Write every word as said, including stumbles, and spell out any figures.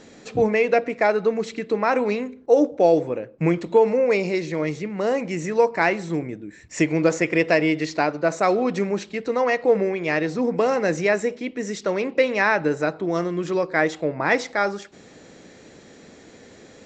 por meio da picada do mosquito maruim ou pólvora, muito comum em regiões de mangues e locais úmidos. Segundo a Secretaria de Estado da Saúde, o mosquito não é comum em áreas urbanas e as equipes estão empenhadas atuando nos locais com mais casos